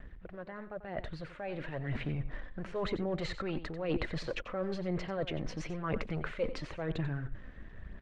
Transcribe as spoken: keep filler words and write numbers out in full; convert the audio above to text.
but Madame Babette was afraid of her nephew, and thought it more discreet to wait for such crumbs of intelligence as he might think fit to throw to her.